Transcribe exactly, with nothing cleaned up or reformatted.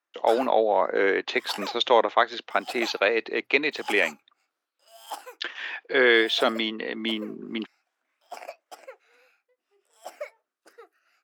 ovenover øh, teksten, så står der faktisk parentes ret øh, genetablering. Øh, så min, min, min